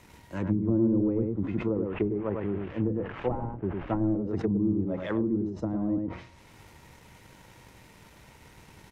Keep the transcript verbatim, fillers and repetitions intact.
And I'd be running away from people that were shaking, like, it was, and the class was silent. It was like a movie, like everybody was silent.